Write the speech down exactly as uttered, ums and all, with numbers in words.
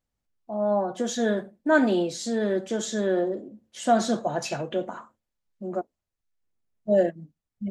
哦，就是那你是就是算是华侨对吧？应该对，